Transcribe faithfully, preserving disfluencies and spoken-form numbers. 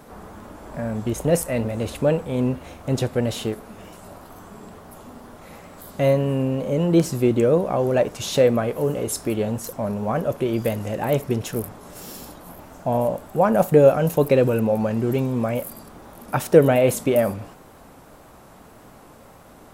um, business and management in entrepreneurship. And in this video, I would like to share my own experience on one of the events that I've been through. Uh, one of the unforgettable moments during my after my S P M.